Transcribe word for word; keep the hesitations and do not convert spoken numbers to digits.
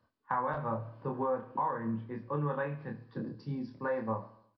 However, the word "orange" is unrelated to the tea's flavor.